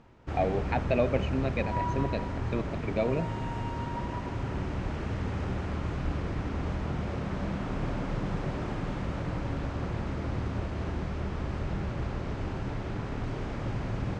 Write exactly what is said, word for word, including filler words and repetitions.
او حتى لو برشلونه كانت هتحسمه كانت هتحسمه في اخر جوله.